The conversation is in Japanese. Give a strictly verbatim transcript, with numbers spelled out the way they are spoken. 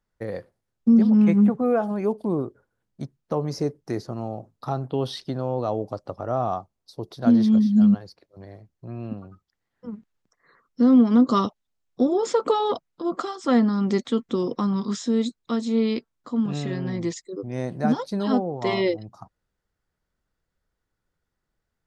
ええ、うん、でも結うん、局、あの、よく行ったお店って、その、関東式のが多かったから、そっちのうん、味しか知うん、らないですけどね。うん。うん。でもなんか、大阪は関西なんでちょっと、あの、薄い味かうもしれないでん。すけど、ね。で、あ名っちの古屋っ方は、て、うんか